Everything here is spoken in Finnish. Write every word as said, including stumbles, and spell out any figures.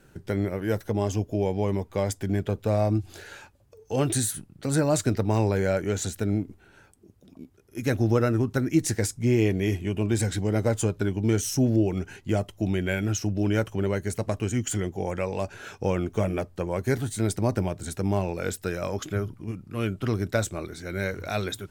jatkamaan sukua voimakkaasti, niin tota, on siis tällaisia laskentamalleja, joissa sitten ikään kuin voidaan niin tämän itsekäs geeni jutun lisäksi voidaan katsoa, että niin kuin myös suvun jatkuminen, suvun jatkuminen, vaikka se tapahtuisi yksilön kohdalla, on kannattavaa. Kertoisitko näistä matemaattisista malleista ja onko ne noin todellakin täsmällisiä, ne ällistyt?